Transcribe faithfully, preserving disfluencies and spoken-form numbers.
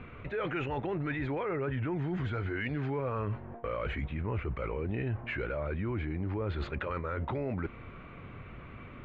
que je rencontre me disent « Oh là là, dis donc, vous, vous avez une voix, hein !» Alors effectivement, je peux pas le renier. Je suis à la radio, j'ai une voix, ce serait quand même un comble.